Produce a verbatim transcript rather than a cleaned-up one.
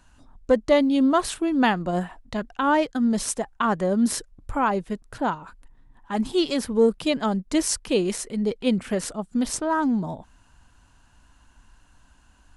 But then you must remember that I am Mister Adams' private clerk, and he is working on this case in the interest of Miss Langmore.